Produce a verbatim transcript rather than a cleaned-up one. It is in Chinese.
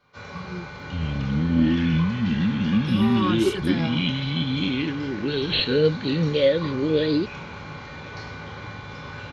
哦，是的。